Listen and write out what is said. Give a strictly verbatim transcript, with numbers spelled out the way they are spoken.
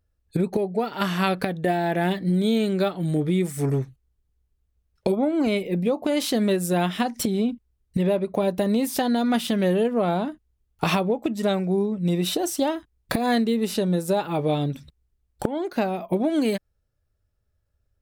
bikorwa aha kadaara ninga omu biivuru. Obumwe ebyokweshemeza hati nibabikwataniisa n'amashemererwa ahabw'okugira ngu nibishesha kandi bishemeza abantu. Kwonka obumwe